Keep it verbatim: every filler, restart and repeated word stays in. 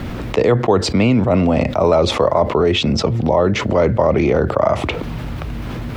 The airport's main runway allows for operations of large wide-body aircraft.